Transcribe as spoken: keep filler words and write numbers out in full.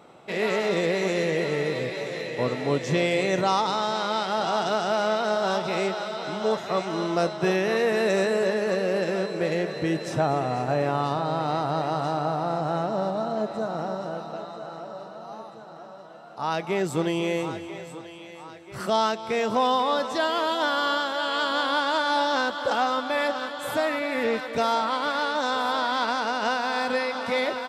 और मुझे राहे मुहम्मद में बिछाया आगे सुनिए खाक हो जाता मैं सरकार